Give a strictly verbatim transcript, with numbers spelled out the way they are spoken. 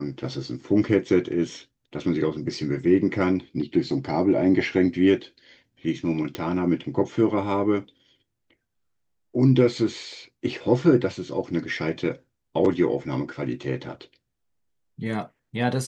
Und dass es ein Funkheadset ist, dass man sich auch so ein bisschen bewegen kann, nicht durch so ein Kabel eingeschränkt wird, wie ich es momentan mit dem Kopfhörer habe. Und dass es, ich hoffe, dass es auch eine gescheite Audioaufnahmequalität hat. Ja, ja, das